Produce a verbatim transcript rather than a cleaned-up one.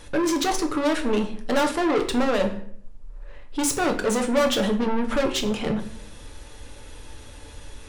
Only suggest a career for me, and I'll follow it tomorrow." He spoke as if Roger had been reproaching him.